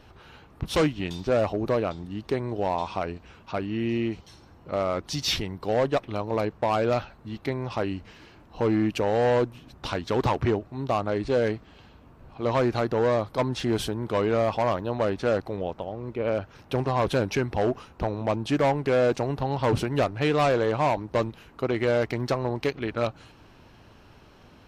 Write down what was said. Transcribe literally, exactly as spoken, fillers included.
雖然即係好多人已經話係喺誒之前嗰一兩個禮拜啦，已經係去咗提早投票，咁但係即係你可以睇到啦，今次嘅選舉啦，可能因為即係共和黨嘅總統候選人川普同民主黨嘅總統候選人希拉里·克林頓佢哋嘅競爭咁激烈啦，